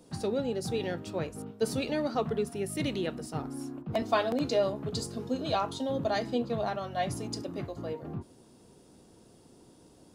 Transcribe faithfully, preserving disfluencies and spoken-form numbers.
so we'll need a sweetener of choice. The sweetener will help reduce the acidity of the sauce. And finally dill, which is completely optional, but I think it will add on nicely to the pickle flavor.